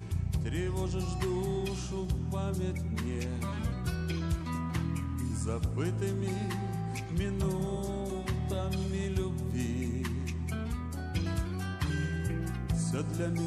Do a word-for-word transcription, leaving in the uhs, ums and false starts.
Тревожишь душу память мне забытыми минутами любви. Все для меня